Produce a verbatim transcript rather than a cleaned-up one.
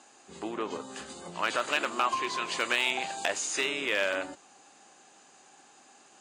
bout de route. On est en train de marcher sur un chemin assez... Euh,